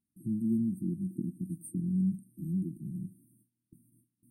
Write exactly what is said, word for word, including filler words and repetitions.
Indien wurden für die Petitionen eingegangen.